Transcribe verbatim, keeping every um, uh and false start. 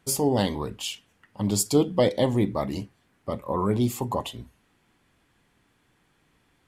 universal language, understood by everybody but already forgotten.